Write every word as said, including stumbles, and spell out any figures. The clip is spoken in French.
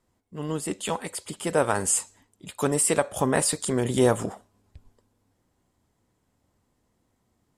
Nous nous étions expliqués d'avance, il connaissait la promesse qui me liait à vous.